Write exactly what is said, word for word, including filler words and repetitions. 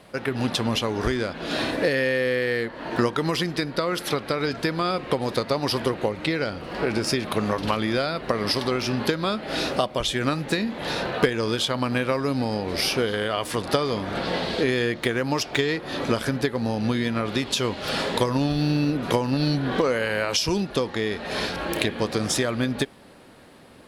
Que es mucho más aburrida. Eh, lo que hemos intentado es tratar el tema como tratamos otro cualquiera, es decir, con normalidad. Para nosotros es un tema apasionante, pero de esa manera lo hemos eh, afrontado. Eh, queremos que la gente, como muy bien has dicho, con un, con un eh, asunto que, que potencialmente